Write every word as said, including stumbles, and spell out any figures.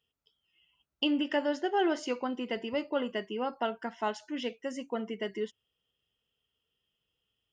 Indicadors d'avaluació quantitativa i qualitativa pel que fa als projectes i quantitatius.